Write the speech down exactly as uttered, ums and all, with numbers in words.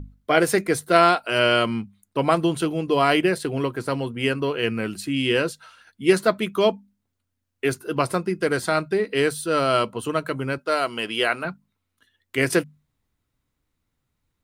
parece que está um, tomando un segundo aire, según lo que estamos viendo en el C E S, y esta pick-up es bastante interesante, es uh, pues una camioneta mediana, que es el